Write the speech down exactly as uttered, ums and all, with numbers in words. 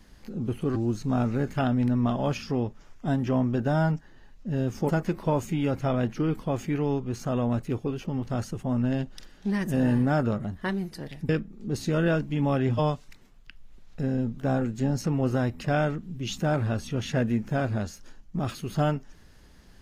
به طور روزمره تأمین معاش رو انجام بدن، فرصت کافی یا توجه کافی رو به سلامتی خودشون متاسفانه ندارن. ندارن. همینطوره. بسیاری از بیماری ها در جنس مذکر بیشتر هست یا شدیدتر هست، مخصوصاً